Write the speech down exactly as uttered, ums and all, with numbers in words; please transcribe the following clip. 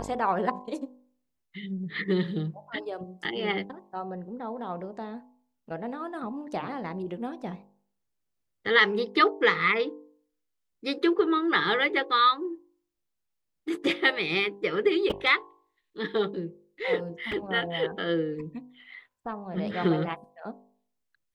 sẽ đòi lại. Ủa mà giờ mình Nói ra hết rồi mình cũng đâu có đòi được ta. Rồi nó nói nó không trả làm gì được nó trời. nó làm di chúc lại, di chúc cái món nợ đó cho con. Cha mẹ chỗ thiếu gì cách. Ừ, xong rồi, ừ. xong rồi để rồi mày làm nữa.